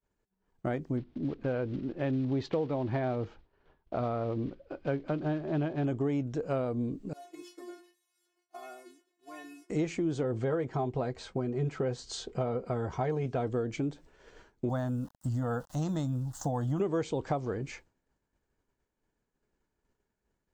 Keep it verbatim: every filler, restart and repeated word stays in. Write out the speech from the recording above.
right? We uh, and we still don't have um, a, an, an, an agreed um, instrument. Um, when issues are very complex, when interests uh, are highly divergent, when you're aiming for universal coverage,